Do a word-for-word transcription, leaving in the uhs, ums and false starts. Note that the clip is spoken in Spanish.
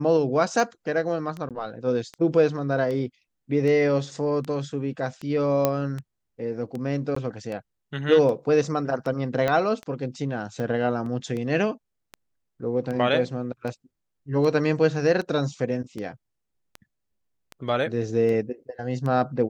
modo WhatsApp, que era como el más normal. Entonces tú puedes mandar ahí videos, fotos, ubicación, eh, documentos, lo que sea. Ujú. Luego puedes mandar también regalos, porque en China se regala mucho dinero. Luego también Vale, puedes mandar... las- Luego también puedes hacer transferencia vale. desde, desde la misma app de